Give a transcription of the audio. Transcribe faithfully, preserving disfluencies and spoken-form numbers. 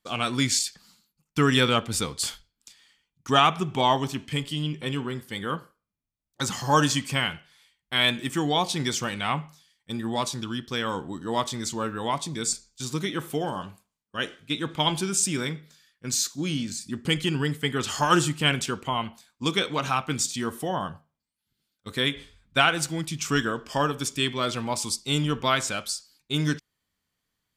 on at least thirty other episodes. Grab the bar with your pinky and your ring finger as hard as you can. And if you're watching this right now, and you're watching the replay, or you're watching this wherever you're watching this, just look at your forearm, right? Get your palm to the ceiling and squeeze your pinky and ring finger as hard as you can into your palm. Look at what happens to your forearm, okay? That is going to trigger part of the stabilizer muscles in your biceps, in your